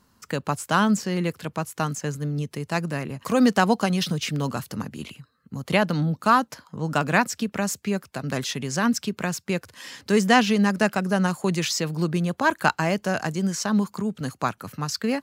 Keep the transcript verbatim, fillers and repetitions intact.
подстанция, электроподстанция знаменитая и так далее. Кроме того, конечно, очень много автомобилей. Вот рядом МКАД, Волгоградский проспект, там дальше Рязанский проспект. То есть даже иногда, когда находишься в глубине парка, а это один из самых крупных парков в Москве,